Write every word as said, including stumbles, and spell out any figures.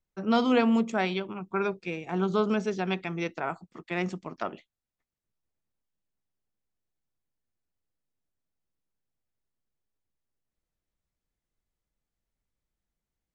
No duré mucho ahí, yo me acuerdo que a los dos meses ya me cambié de trabajo porque era insoportable.